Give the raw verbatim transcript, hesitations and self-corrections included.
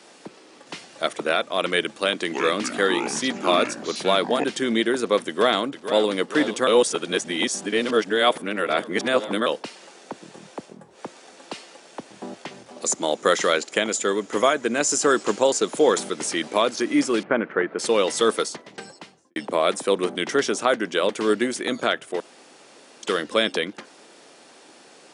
After that, automated planting drones carrying seed pods would fly one to two meters above the ground, following a predetermined course of the east, the emergency often attacking is now numeral. A small pressurized canister would provide the necessary propulsive force for the seed pods to easily penetrate the soil surface. Seed pods filled with nutritious hydrogel to reduce impact force during planting.